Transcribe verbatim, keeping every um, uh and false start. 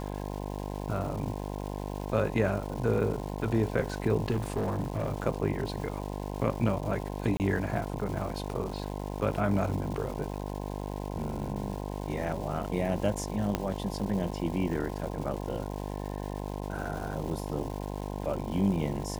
Um, but yeah, the, the V F X Guild did form a couple of years ago. Well, no, like a year and a half ago now, I suppose. But I'm not a member of it. Mm, yeah, wow. Yeah, that's, you know, I was watching something on T V. They were talking about the, uh, it was the, about unions